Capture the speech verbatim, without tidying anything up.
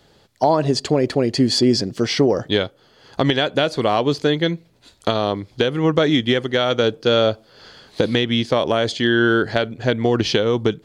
on his twenty twenty-two season for sure. Yeah. I mean, that that's what I was thinking. Um, Devin, what about you? Do you have a guy that uh, that maybe you thought last year had had more to show, but